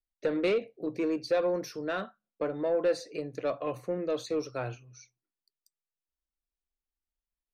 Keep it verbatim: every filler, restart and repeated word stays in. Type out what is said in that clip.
També utilitzava un sonar per moure's entre el fum dels seus gasos.